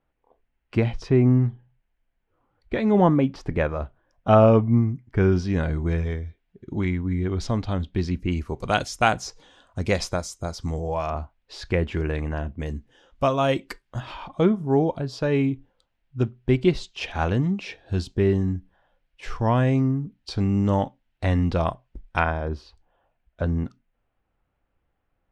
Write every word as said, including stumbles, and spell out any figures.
getting getting all my mates together, um, because you know we're we we were sometimes busy people, but that's that's I guess that's that's more uh, scheduling and admin. But like overall, I'd say the biggest challenge has been trying to not end up as an